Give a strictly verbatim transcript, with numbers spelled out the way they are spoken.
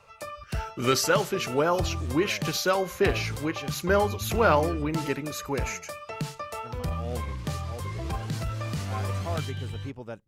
The selfish Welsh wish to sell fish, which smells swell when getting squished. Uh, it's hard because the people that